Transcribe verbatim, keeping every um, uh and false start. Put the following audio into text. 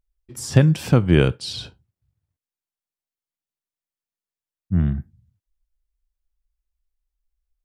Dezent verwirrt. Hm.